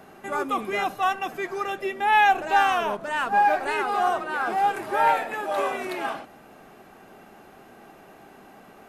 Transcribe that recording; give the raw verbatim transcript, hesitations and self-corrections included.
Venuto qui a fare una figura di merda! Bravo, bravo, bravo, bravo, bravo. Vergognati!